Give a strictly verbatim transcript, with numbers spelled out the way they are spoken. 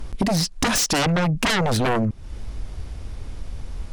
It is dusty and my gown is long.